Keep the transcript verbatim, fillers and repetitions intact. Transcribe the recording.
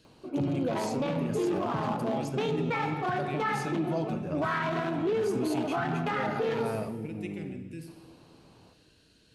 Comunicação atenção através da vida em volta dela. No sentido de que praticamente